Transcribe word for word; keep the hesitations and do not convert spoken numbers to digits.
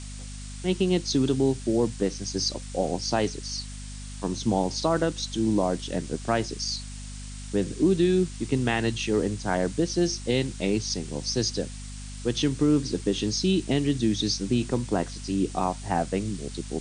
making it suitable for businesses of all sizes, from small startups to large enterprises. With Odoo, you can manage your entire business in a single system, which improves efficiency and reduces the complexity of having multiple